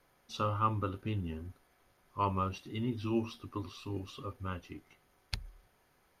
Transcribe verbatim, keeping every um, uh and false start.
So humble opinion, our most inexhaustible source of magic.